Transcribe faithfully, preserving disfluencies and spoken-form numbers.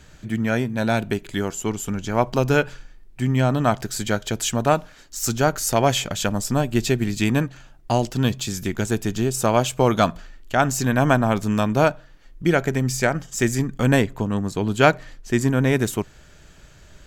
dünyayı neler bekliyor sorusunu cevapladı. Dünyanın artık sıcak çatışmadan sıcak savaş aşamasına geçebileceğinin altını çizdi gazeteci Savaş Borgam. Kendisinin hemen ardından da bir akademisyen Sezin Öney konuğumuz olacak. Sezin Öney'e de sor.